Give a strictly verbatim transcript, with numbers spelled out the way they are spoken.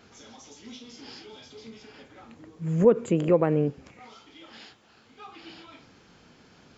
Вот ты ебаный